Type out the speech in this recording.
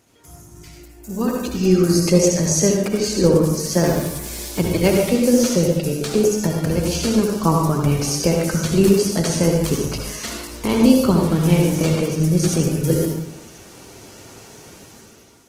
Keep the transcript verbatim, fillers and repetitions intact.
What use does a circuit load serve? An electrical circuit is a collection of components that completes a circuit. Any component that is missing will